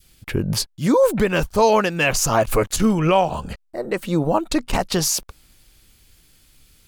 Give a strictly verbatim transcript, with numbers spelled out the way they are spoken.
You've been a thorn in their side for too long, and if you want to catch a sp-